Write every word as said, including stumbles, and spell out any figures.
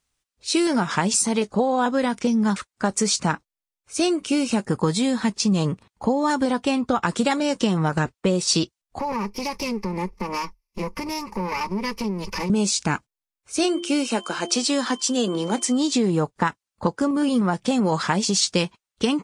州が廃止され高油県が復活した。せんきゅうひゃくごじゅうはちねん、高油県と明名県は合併し、高明県となったが、翌年高油県に改名した。せんきゅうひゃくはちじゅうはちねんにがつにじゅうよっか、国務院は県を廃止して、県